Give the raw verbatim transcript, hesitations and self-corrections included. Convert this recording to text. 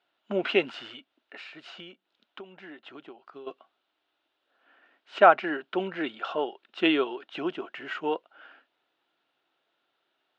木片集十七，冬至九九歌。夏至、冬至以后，皆有九九之说。